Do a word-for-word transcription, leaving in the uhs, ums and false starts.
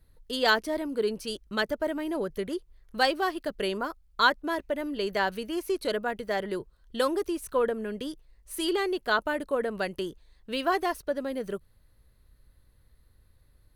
ఈ ఆచారం గురించి మతపరమైన ఒత్తిడి, వైవాహిక ప్రేమ, ఆత్మార్పణం లేదా విదేశీ చొరబాటుదారులు లొంగదీసుకోవడం నుండి శీలాన్ని కాపాడుకోవడం వంటి వివాదాస్పదమైన దృక్.